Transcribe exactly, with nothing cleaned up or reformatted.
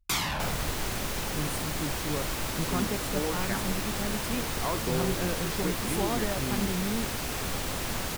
Kultur. Im Kontext der Frage von Digitalität. Wir haben äh, schon vor der Pandemie